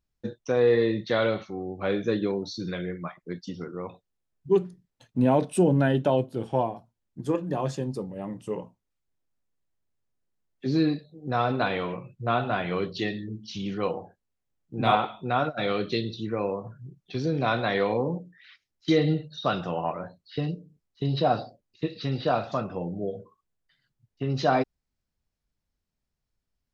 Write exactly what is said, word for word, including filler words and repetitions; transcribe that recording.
在家乐福还是在优势那边买个鸡腿肉？如果你要做那一道的话，你说你要先怎么样做？就是拿奶油拿奶油煎鸡肉，拿拿奶油煎鸡肉，就是拿奶油煎蒜头好了，先先下先先下蒜头末，先下